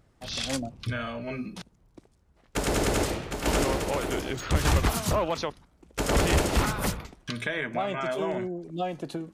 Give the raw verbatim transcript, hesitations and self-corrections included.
No, one. Oh, oh, one shot. Okay, one ninety-two. ninety-two.